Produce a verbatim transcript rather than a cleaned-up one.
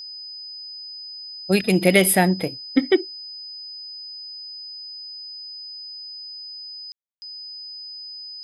Uy, qué interesante.